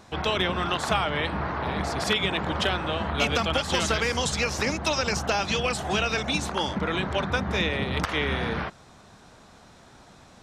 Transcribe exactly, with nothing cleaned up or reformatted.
Uno no sabe, eh, se siguen escuchando las y tampoco sabemos si es dentro del estadio o es fuera del mismo. Pero lo importante es que